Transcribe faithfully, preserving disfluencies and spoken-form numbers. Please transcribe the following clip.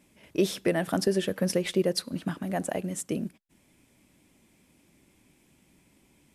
Ich bin ein französischer Künstler, ich stehe dazu und ich mache mein ganz eigenes Ding.